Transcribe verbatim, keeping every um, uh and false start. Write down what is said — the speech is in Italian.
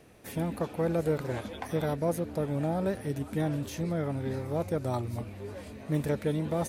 A fianco a quella del re, era a base ottagonale ed i piani in cima erano riservati ad Alma, mentre ai piani in basso